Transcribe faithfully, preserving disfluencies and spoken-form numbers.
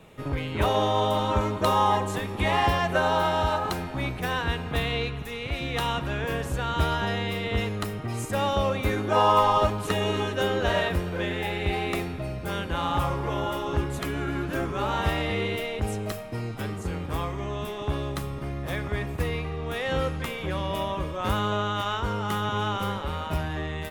We all got together, we can make the other side. So you go to the left, babe, and I'll roll to the right. And tomorrow everything will be alright.